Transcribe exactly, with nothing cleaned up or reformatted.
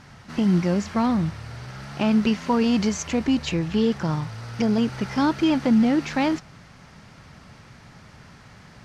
thing goes wrong. And before you distribute your vehicle, delete the copy of the no transfer